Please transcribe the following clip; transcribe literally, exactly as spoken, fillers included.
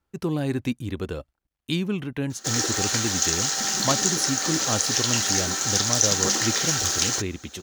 തൊള്ളായിരത്തിയിരുപത്, evil returns എന്ന ചിത്രത്തിന്റെ വിജയം മറ്റൊരു സീക്വൽ ആസൂത്രണം ചെയ്യാൻ നിർമ്മാതാവ് വിക്രം ഭട്ടിനെ പ്രേരിപ്പിച്ചു.